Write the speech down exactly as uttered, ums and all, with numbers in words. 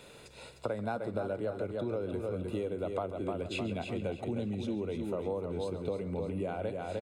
trainato dalla riapertura delle frontiere da parte della Cina ed alcune misure in favore del settore immobiliare,